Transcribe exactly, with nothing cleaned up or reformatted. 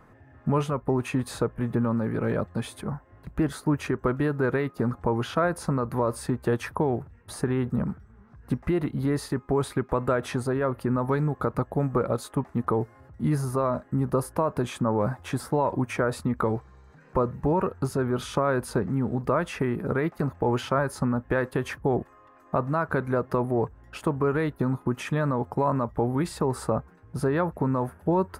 можно получить с определенной вероятностью. Теперь в случае победы рейтинг повышается на двадцать очков в среднем. Теперь, если после подачи заявки на войну катакомбы отступников из-за недостаточного числа участников подбор завершается неудачей, рейтинг повышается на пять очков. Однако для того, чтобы рейтинг у членов клана повысился, заявку на вход